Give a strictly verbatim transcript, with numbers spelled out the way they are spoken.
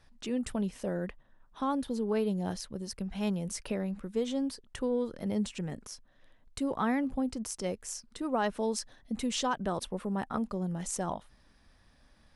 June twenty-third, Hans was awaiting us with his companions carrying provisions, tools, and instruments. Two iron-pointed sticks, two rifles, and two shot belts were for my uncle and myself.